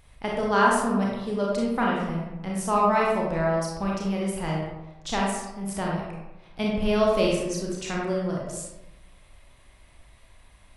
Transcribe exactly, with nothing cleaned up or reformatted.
At the last moment he looked in front of him and saw rifle barrels pointing at his head, chest, and stomach, and pale faces with trembling lips.